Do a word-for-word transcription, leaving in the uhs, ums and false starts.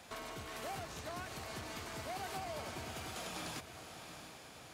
What a shot! What a goal!